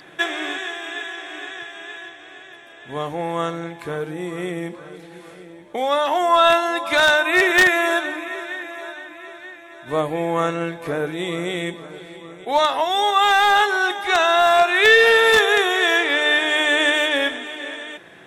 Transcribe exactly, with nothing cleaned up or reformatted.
وهو الكريم وهو الكريم وهو الكريم وهو الكريم